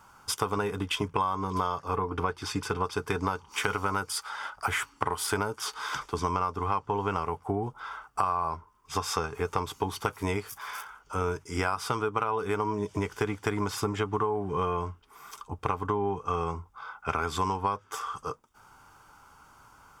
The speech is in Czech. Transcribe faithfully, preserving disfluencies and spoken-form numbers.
stavený ediční plán na rok dva tisíce dvacet jedna červenec až prosinec, to znamená druhá polovina roku, a zase je tam spousta knih. Já jsem vybral jenom některý, který myslím, že budou opravdu rezonovat